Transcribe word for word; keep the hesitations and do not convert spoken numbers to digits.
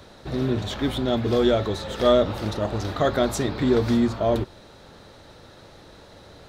In the description down below, y'all go subscribe. I'm finna start posting car content, P O Vs, all